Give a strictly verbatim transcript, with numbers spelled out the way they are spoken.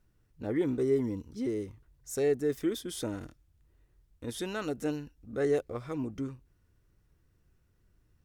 na wiem bɛyɛ nwin yie. Sɛ yɛde afiri susu a, nsu na no den bɛyɛ ɔha mu du.